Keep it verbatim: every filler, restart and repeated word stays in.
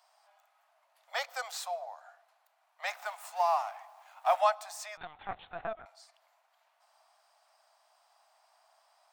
Make them soar. Make them fly. I want to see them touch the heavens.